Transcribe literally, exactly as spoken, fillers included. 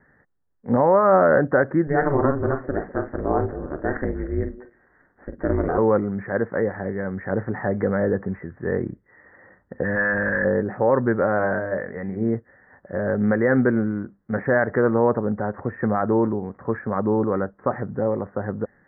هو انت اكيد يعني مريت بنفس الإحساس اللي هو أنت بتبقى داخل جديد في الترم الأول، مش عارف اي حاجة، مش عارف الحياة الجامعية ده تمشي ازاي. آه، الحوار بيبقى يعني ايه، آه، مليان بالمشاعر كده، اللي هو طب انت هتخش مع دول وتخش مع دول، ولا تصاحب ده ولا تصاحب ده.